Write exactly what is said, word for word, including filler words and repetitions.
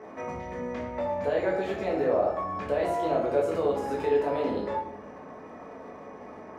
大学受験では大好きな部活動を続けるために